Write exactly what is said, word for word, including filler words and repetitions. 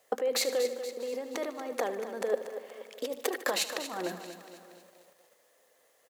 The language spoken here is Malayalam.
അപേക്ഷകൾ നിരന്തരമായി തള്ളുന്നത് എത്ര കഷ്ടമാണ്.